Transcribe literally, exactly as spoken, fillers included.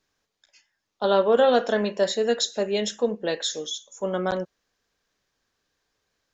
Elabora la tramitació d'expedients complexos, fonamentalment